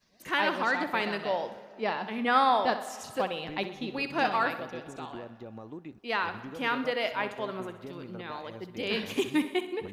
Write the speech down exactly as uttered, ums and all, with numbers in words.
It's kind of hard to find the gold. Yeah. I know. That's so funny. I keep we put our Michael to install it. Yeah. Cam did it. I told him, I was like, do it now. Like the day it came in.